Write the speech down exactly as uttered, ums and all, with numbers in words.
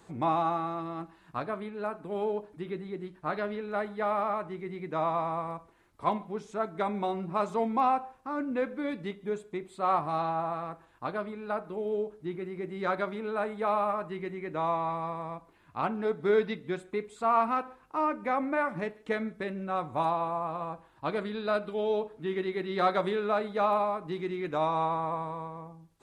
Ma agavilla do, digge digge dig, agavilla ja, digge digge da. Campus agaman hazomat, annebe dictus pipsahat. Agavilla do, digge digge dig, agavilla ja, digge digge da. Annebe dictus pipsahat, agamer het kempena var. Agavilla dro, digge digge dig, agavilla ja, digge digge da.